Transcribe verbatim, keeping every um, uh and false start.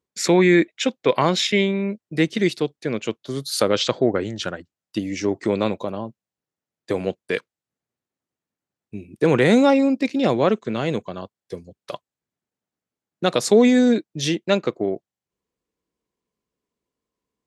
そういうちょっと安心できる人っていうのをちょっとずつ探した方がいいんじゃないっていう状況なのかなって思って。うん、でも恋愛運的には悪くないのかなって思った。なんかそういうじなんかこう